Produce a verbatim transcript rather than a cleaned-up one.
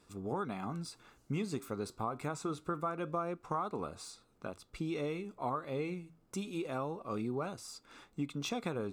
War nouns. Music for this podcast was provided by Pradelus. That's P A R A D E L O U S. You can check out a